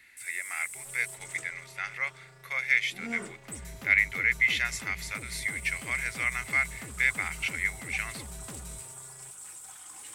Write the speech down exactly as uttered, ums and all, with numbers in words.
مربوط به کووید نوزده را کاهش داده بود. در این دوره بیش از هفتصد و سی و چهار هزار نفر به بخش‌های اورژانس